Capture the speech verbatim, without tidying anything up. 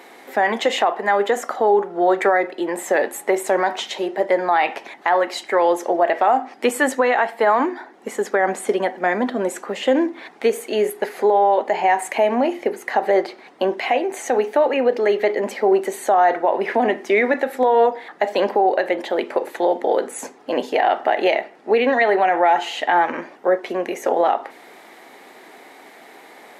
furniture shop, and they were just called wardrobe inserts. They're so much cheaper than like Alex drawers or whatever. This is where I film. This is where I'm sitting at the moment on this cushion. This is the floor the house came with. It was covered in paint, so we thought we would leave it until we decide what we want to do with the floor. I think we'll eventually put floorboards in here, but yeah, we didn't really want to rush um, ripping this all up.